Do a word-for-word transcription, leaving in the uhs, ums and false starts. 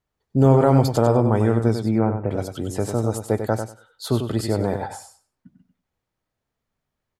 No habrá mostrado mayor desvío ante las princesas aztecas sus prisioneras.